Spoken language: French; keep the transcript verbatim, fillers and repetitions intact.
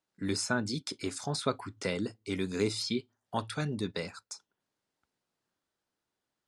Le syndic est François Coutel et le greffier Antoine Deberthe.